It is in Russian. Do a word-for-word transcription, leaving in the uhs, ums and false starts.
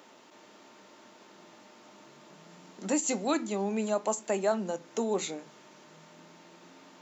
да сегодня у меня постоянно тоже